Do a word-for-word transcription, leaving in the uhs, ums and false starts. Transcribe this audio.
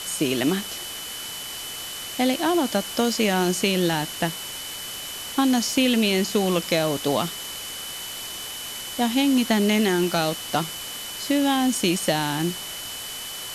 silmät. Eli aloita tosiaan sillä, että anna silmien sulkeutua ja hengitä nenän kautta syvään sisään